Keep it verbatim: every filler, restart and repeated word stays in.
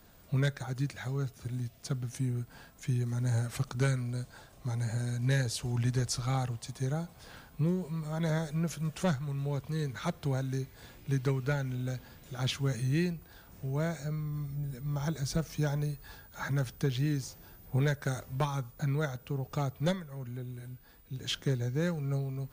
هناك عديد الحوادث اللي تسبب في في معناها فقدان معناها ناس ووليدات صغار وتيتيرا. نو معناها نتفهموا المواطنين حطوا هاللي لدودان العشوائيين، ومع الاسف يعني احنا في التجهيز هناك بعض انواع الطرقات نمنعوا الاشكال هذا، وانه